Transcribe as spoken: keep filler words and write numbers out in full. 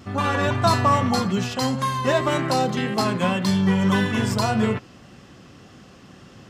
quarenta palmos do chão, levantar devagarinho, não pisar meu